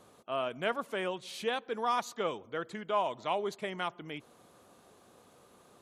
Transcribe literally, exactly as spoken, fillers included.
Uh, never failed. Shep and Roscoe, their two dogs, always came out to meet.